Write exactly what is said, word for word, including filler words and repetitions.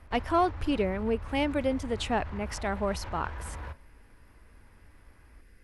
I called Peter and we clambered into the truck next to our horse box.